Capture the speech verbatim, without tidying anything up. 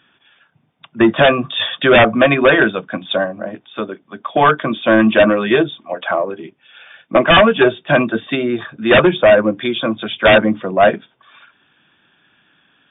they tend to have many layers of concern, right? So the, the core concern generally is mortality. And oncologists tend to see the other side when patients are striving for life.